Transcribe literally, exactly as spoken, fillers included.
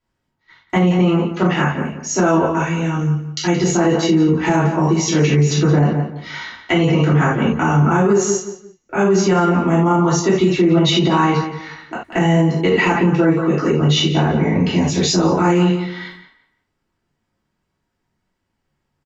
anything from happening. So I um, I decided to have all these surgeries to prevent anything from happening. Um, I was I was young. My mom was fifty-three when she died, and it happened very quickly when she got ovarian cancer. So I